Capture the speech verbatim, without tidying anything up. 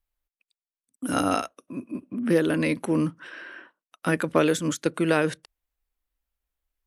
Ää, vielä niin kuin aika paljon semmoista kyläyht